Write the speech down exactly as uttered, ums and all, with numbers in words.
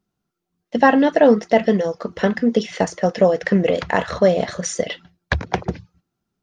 Dyfarnodd rownd derfynol Cwpan Cymdeithas Pêl-droed Cymru ar chwe achlysur.